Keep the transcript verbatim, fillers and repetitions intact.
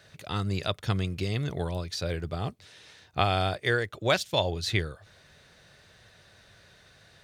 on the upcoming game that we're all excited about. Uh, Eric Westfall was here.